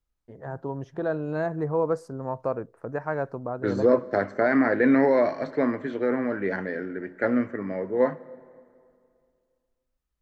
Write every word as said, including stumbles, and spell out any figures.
هتبقى مشكلة ان الاهلي هو بس اللي معترض، فدي حاجة هتبقى عادية. لكن بالظبط هتفهمها، لان هو اصلا مفيش غيرهم اللي يعني اللي بيتكلم في الموضوع.